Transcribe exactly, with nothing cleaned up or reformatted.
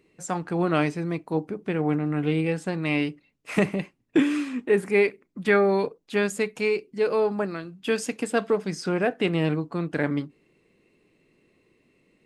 Aunque bueno, a veces me copio, pero bueno, no le digas a nadie. Es que yo, yo sé que, yo, oh, bueno, yo sé que esa profesora tiene algo contra mí.